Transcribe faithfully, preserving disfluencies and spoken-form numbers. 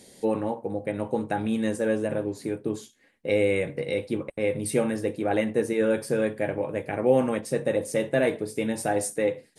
o no, como que no contamines, debes de reducir tus eh, equi- eh, emisiones de equivalentes de dióxido de, carbo- de carbono, etcétera, etcétera, y pues tienes a este